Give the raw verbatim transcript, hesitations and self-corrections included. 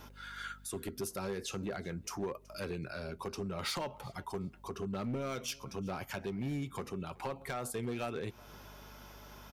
So gibt es da jetzt schon die Agentur, äh, den äh, Kotunda Shop, Kotunda Merch, Kotunda Akademie, Kotunda Podcast, den wir gerade